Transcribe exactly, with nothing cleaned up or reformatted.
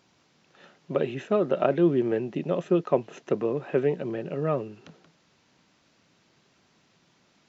but he felt the other women did not feel comfortable having A man around